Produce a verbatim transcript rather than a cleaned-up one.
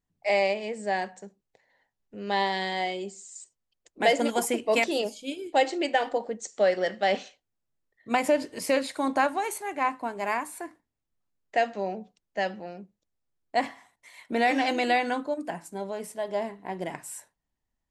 É, exato. Mas. Mas Mas me quando conta um você quer pouquinho. assistir. Pode me dar um pouco de spoiler, vai. Mas se eu, se eu te contar, vou estragar com a graça. Tá bom, tá bom. Melhor, não- é melhor não contar, senão eu vou estragar a graça.